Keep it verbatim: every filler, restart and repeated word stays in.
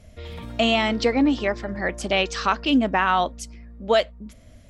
And you're going to hear from her today talking about what